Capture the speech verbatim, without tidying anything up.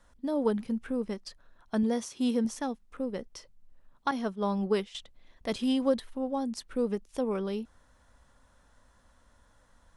No one can prove it, unless he himself prove it. I have long wished that he would for once prove it thoroughly.